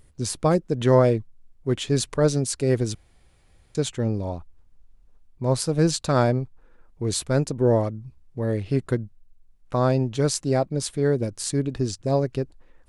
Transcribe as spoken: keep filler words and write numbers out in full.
Despite the joy which his presence gave his sister-in-law, most of his time was spent abroad, where he could find just the atmosphere that suited his delicate